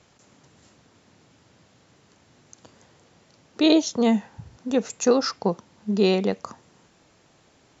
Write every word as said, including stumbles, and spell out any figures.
песня девчушку гелик